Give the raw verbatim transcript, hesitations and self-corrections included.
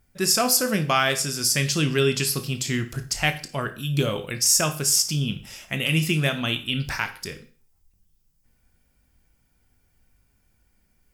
The self-serving bias is essentially really just looking to protect our ego and self-esteem and anything that might impact it.